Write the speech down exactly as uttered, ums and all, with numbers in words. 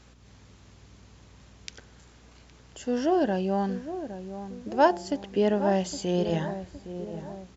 чужой район двадцать первая серия